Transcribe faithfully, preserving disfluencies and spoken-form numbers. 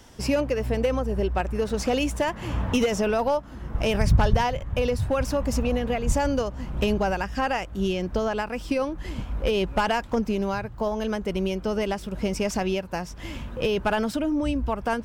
Que defendemos desde el Partido Socialista y desde luego eh, respaldar el esfuerzo que se vienen realizando en Guadalajara y en toda la región eh, para continuar con el mantenimiento de las urgencias abiertas. Eh, para nosotros es muy importante